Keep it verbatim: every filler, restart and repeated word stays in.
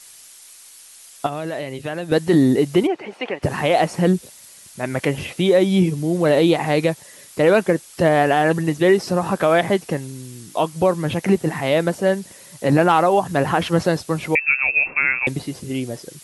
اه لا يعني فعلا بجد ال- الدنيا تحس كانت الحياة اسهل. ما ما كانش فيه اي هموم ولا اي حاجة. تقريبا كانت انا بالنسبة لي الصراحة كواحد كان اكبر مشاكلي في الحياة مثلا اللي انا اروح ملحقش مثلا سبونج بوب ام بي سي ثري مثلا.